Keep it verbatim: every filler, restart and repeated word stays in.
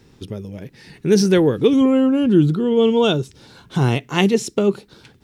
by the way. And this is their work. Look at Aaron Andrews, the girl on M L S. Hi, I just spoke